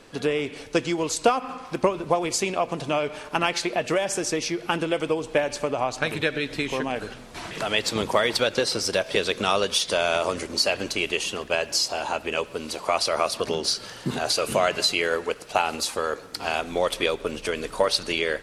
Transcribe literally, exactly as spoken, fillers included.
today that you will stop the pro- what we've seen up until now and actually address this issue and deliver those beds for the hospital. Thank you, Deputy Taoiseach. I made some inquiries about this, as the Deputy has acknowledged. Uh, one hundred seventy additional beds uh, have been opened across our hospitals uh, so far this year, with plans for uh, more to be opened during the course of the year.